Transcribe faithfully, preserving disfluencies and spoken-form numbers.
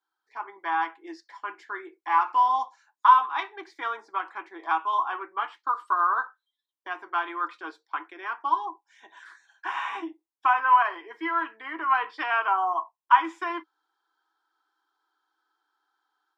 coming back is Country Apple. Um, I have mixed feelings about Country Apple. I would much prefer Bath and Body Works does Pumpkin Apple. By the way, if you are new to my channel, I say